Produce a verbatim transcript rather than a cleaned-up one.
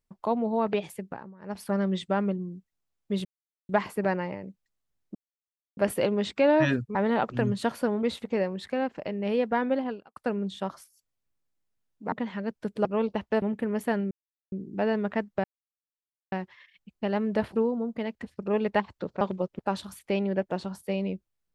ارقام وهو بيحسب بقى مع نفسه، انا مش بعمل، مش بحسب انا يعني. بس المشكله في حلو. بعملها لاكتر من مم. شخص، ومش في كده، المشكله في ان هي بعملها لاكتر من شخص. ممكن حاجات تطلع رول تحت، ممكن مثلا بدل ما كاتبه الكلام ده في رو، ممكن اكتب في الرول اللي تحته، فاخبط بتاع شخص تاني وده بتاع شخص تاني.